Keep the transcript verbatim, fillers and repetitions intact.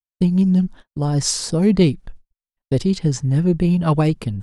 in them lies so deep that it has never been awakened